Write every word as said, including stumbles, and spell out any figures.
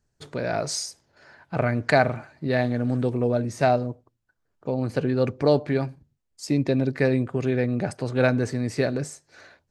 puedas arrancar ya en el mundo globalizado con un servidor propio sin tener que incurrir en gastos grandes iniciales.